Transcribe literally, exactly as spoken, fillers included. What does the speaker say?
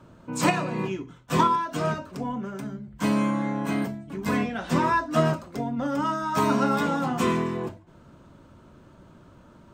Telling you, hard luck woman, you ain't a hard luck woman.